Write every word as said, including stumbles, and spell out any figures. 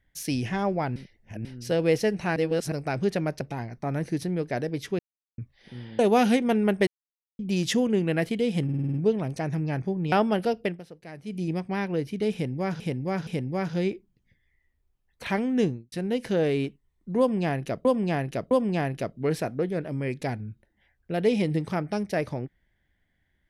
สี่ห้า วันเซอร์เวย์เส้นทางเดเวอร์สต่างๆเพื่อจะมาจับต่างตอนนั้นคือฉันมีโอกาสได้ไปช่วยแต่ว่าเฮ้ยมันมันเป็นดีช่วงหนึ่งเลยนะที่ได้เห็นเบื้องหลังการทำงานพวกนี้แล้วมันก็เป็นประสบการณ์ที่ดีมากๆเลยที่ได้เห็นว่าเห็นว่าเห็นว่าเฮ้ยครั้งหนึ่งฉันได้เคยร่วมงานกับร่วมงานกับร่วมงานกับบริษัทรถยนต์อเมริกันและได้เห็นถึงความตั้งใจของ